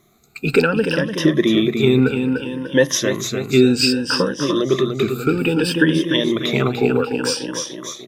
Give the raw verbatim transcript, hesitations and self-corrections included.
Economic, Economic activity, activity in, in, in medicine is, is currently limited to food industry and mechanical works.